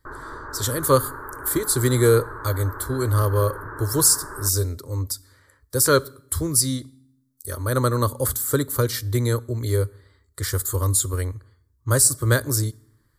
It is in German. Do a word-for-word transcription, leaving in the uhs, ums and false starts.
sich einfach viel zu wenige Agenturinhaber bewusst sind und deshalb tun sie ja meiner Meinung nach oft völlig falsche Dinge, um ihr Geschäft voranzubringen. Meistens bemerken sie